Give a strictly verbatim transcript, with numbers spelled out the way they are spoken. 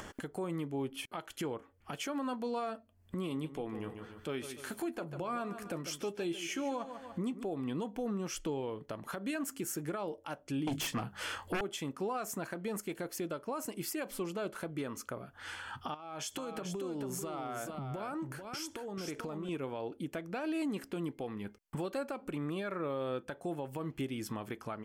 какой-нибудь актер. О чем она была? Не, не помню. То есть какой-то банк, там что-то еще, не помню. Но помню, что там Хабенский сыграл отлично. Очень классно. Хабенский, как всегда, классно. И все обсуждают Хабенского. А что а это что был это за, за банк, банк, что он что рекламировал он... и так далее, никто не помнит. Вот это пример э, такого вампиризма в рекламе.